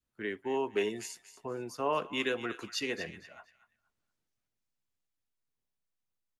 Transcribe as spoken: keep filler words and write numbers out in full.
그리고 메인 스폰서 이름을 붙이게 됩니다.